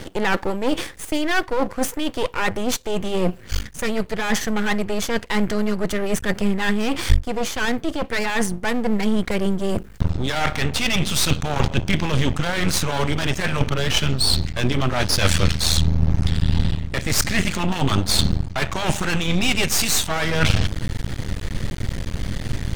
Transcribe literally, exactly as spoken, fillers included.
इलाकों में सेना को घुसने के आदेश दे दिए। संयुक्त राष्ट्र महानिदेशक एंटोनियो गुटेरेस का कहना है कि वे शांति के प्रयास बंद नहीं करेंगे। We are continuing to support the people of Ukraine through our humanitarian operations and human rights efforts. At this critical moment, I call for an immediate ceasefire